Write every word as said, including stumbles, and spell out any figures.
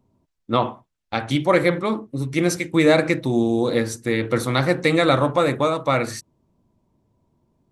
No, aquí, por ejemplo, tú tienes que cuidar que tu este, personaje tenga la ropa adecuada para resistir.